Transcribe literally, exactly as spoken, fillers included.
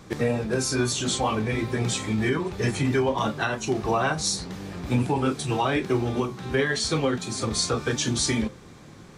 And this is just one of many things you can do. If you do it on actual glass and hold it to the light, it will look very similar to some stuff that you've seen